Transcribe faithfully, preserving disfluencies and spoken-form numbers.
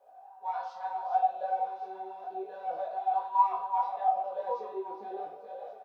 وأشهد أن لا إله إلا الله وحده لا شريك له